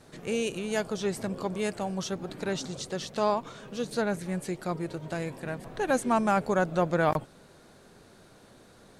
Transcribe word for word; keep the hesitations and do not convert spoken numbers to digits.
I jako, że jestem kobietą, muszę podkreślić też to, że coraz więcej kobiet oddaje krew. Teraz mamy akurat dobry okres.